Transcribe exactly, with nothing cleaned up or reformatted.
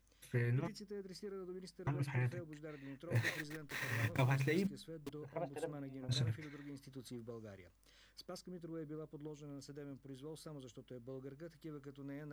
Peticiile adreseeră do Ministero della Сферы Bujdar Dimitrov до президента парламента свет до омбудсмана Генерального и до других институции в България. Спаска Митрова е била подложена на съдебен произвол само защото е българка, такива като нея